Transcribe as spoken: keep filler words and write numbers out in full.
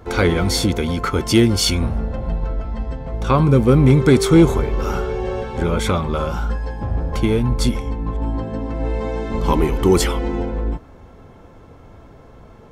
太阳系的一颗尖星，他们的文明被摧毁了，惹上了天际。他们有多强？